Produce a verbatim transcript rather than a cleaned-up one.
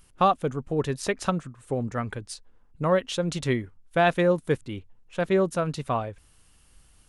Hertford reported six hundred reformed drunkards, Norwich seventy-two, Fairfield fifty, Sheffield seventy-five.